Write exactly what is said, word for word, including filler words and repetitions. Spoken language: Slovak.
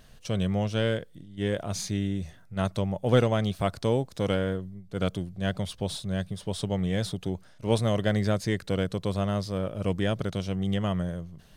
Čo nemôže, je asi na tom overovaní faktov, ktoré teda tu nejakým, spôsob, nejakým spôsobom je. Sú tu rôzne organizácie, ktoré toto za nás robia, pretože my nemáme